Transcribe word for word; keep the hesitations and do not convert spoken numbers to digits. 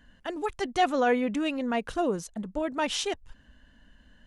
And what the devil are you doing in my clothes and aboard my ship?